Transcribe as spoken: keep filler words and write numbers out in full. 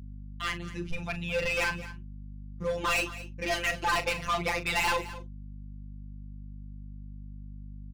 อ่านหนังสือพิมพ์วันนี้เรียนรู้ไหมเรื่องนั้นกลายเป็นข่าวใหญ่ไปแล้ว